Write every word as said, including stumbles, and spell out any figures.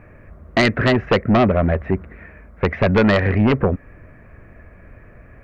intrinsèquement dramatique. Fait que ça donnait rien pour moi.